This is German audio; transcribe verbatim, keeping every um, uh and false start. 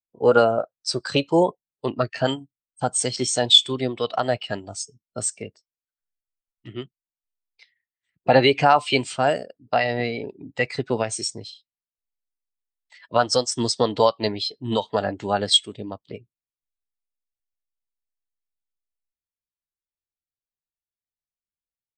oder zur Kripo und man kann tatsächlich sein Studium dort anerkennen lassen. Das geht. Mhm. Bei der W K auf jeden Fall, bei der Kripo weiß ich's nicht. Aber ansonsten muss man dort nämlich noch mal ein duales Studium ablegen.